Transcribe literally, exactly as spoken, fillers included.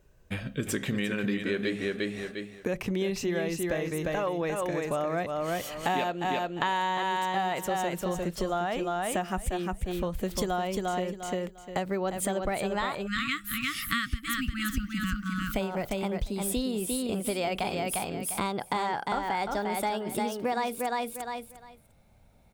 It's a community baby, baby, baby. The community race, baby. That always goes well, right? Well, right. Um, yep, yep. Um, and uh, it's also the fourth of July, July. So happy, so happy fourth of July, July to, to, to everyone, everyone celebrating, celebrating that. that. I guess. Uh, but this week we are talking about favourite N P Cs in video games. And uh, off air, John was saying, he realised, realised, realised.